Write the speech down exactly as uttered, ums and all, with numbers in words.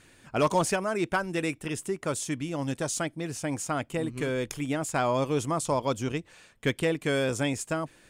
Alors, concernant les pannes d'électricité qu'a subi, on était à cinq mille cinq cents quelques mm-hmm. clients. Ça a heureusement, ça aura duré que quelques instants.